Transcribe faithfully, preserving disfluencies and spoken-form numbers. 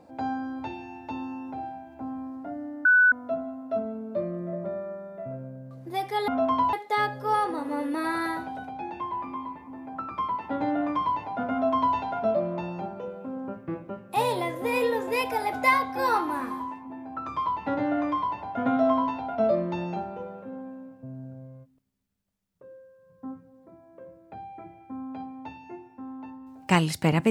Δέκα λεπτά ακόμα, μαμά. Έλα, θέλω δέκα λεπτά ακόμα. Καλησπέρα, παιδιά.